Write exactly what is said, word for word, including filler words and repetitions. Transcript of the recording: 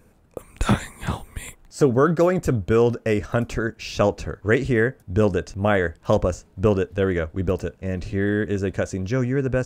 I'm dying, help me. So we're going to build a hunter shelter right here. Build it. Meyer, help us build it. There we go. We built it. And here is a cutscene. Joe, you're the best